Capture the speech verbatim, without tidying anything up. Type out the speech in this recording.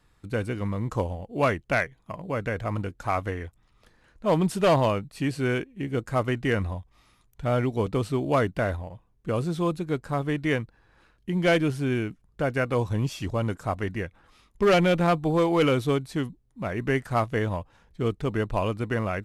在这个门口外带啊，外带他们的咖啡。那我们知道哈，其实一个咖啡店哈，它如果都是外带哈，表示说这个咖啡店应该就是大家都很喜欢的咖啡店，不然呢，他不会为了说去买一杯咖啡哈，就特别跑到这边来